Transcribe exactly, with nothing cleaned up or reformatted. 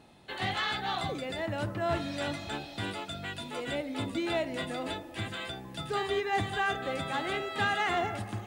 Viene el otoño, viene el invierno, con mi besar te calentaré.